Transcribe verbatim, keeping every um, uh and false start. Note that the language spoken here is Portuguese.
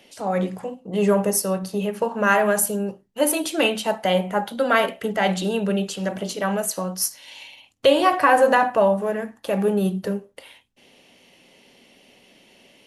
histórico de João Pessoa que reformaram assim recentemente até, tá tudo mais pintadinho, bonitinho, dá pra tirar umas fotos. Tem a Casa da Pólvora, que é bonito.